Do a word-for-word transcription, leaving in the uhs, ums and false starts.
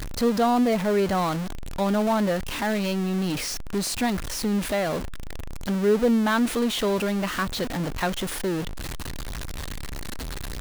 Till dawn they hurried on, Onawandah carrying Eunice, whose strength soon failed, and Reuben manfully shouldering the hatchet and the pouch of food.